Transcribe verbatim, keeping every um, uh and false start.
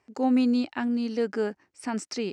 गमिनि आंनि लोगो सानस्त्रि.